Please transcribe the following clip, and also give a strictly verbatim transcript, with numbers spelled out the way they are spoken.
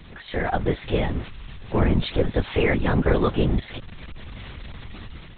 Texture of the skin. Orange gives a fair, younger looking skin.